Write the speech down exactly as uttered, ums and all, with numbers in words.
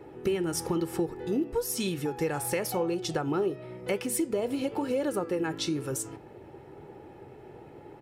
Apenas quando for impossível ter acesso ao leite da mãe é que se deve recorrer às alternativas.